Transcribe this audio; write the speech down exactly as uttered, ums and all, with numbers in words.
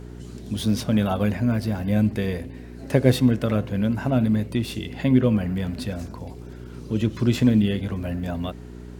무슨 선인 악을 행하지 아니한 때에 택하심을 따라 되는 하나님의 뜻이 행위로 말미암지 않고 오직 부르시는 이에게로 말미암아